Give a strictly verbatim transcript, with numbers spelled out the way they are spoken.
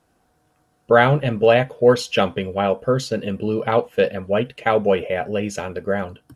Brown and black horse jumping while person in blue outfit and white cowboy hat lays on the ground.